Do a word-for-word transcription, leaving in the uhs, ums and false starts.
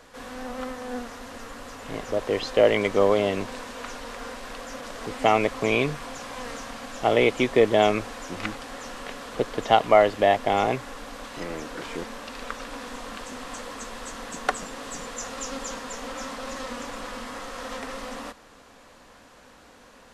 Yeah, but they're starting to go in. We found the queen. Ali, if you could um, mm-hmm. put the top bars back on. Mm, for sure.